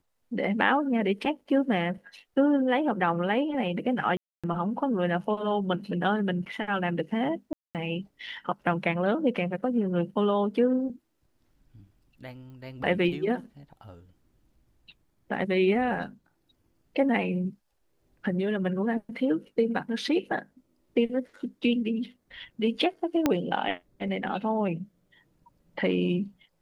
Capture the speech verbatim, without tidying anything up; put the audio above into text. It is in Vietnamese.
để báo nha, để check, chứ mà cứ lấy hợp đồng lấy cái này cái nọ mà không có người nào follow mình mình ơi mình sao làm được hết. Này hợp đồng càng lớn thì càng phải có nhiều người follow chứ. đang đang tại vì thiếu á ừ. tại vì á cái này hình như là mình cũng đang thiếu team partnership á, team nó chuyên đi đi check các cái quyền lợi này nọ thôi. Thì